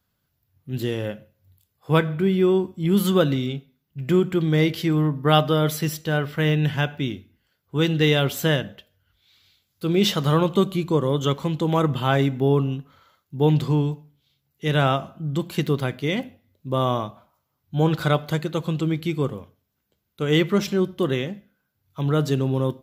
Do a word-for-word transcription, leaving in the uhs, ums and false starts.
যে what do you usually do to make your brother, sister, friend happy when they are sad? তুমি সাধারণত কি করো যখন তোমার ভাই, বোন, বন্ধু এরা দুঃখিত থাকে বা মন খারাপ থাকে, তখন তুমি কি করো? তো এই প্রশ্নের উত্তরে আমরা যে নমুনা